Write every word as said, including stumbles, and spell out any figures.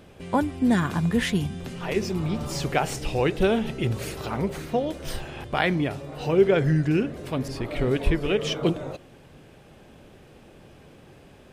und nah am Geschehen. Heise Meets zu Gast heute in Frankfurt. Bei mir Holger Hügel von Security Bridge und